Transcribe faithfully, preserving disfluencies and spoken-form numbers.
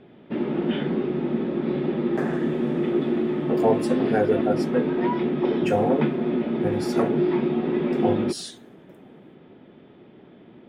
Thompson has a husband, John, and a son, Thomas.